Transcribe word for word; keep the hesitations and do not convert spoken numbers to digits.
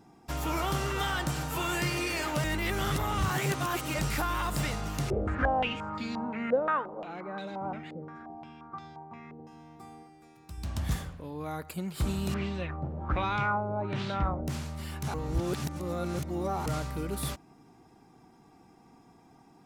For a month, for a year, when in my mind, I get coughing. No, I got options. Oh, I can hear them crying out. I would run, I could have.